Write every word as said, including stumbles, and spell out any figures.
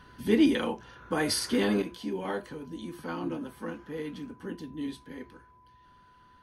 video by scanning a Q R code that you found on the front page of the printed newspaper.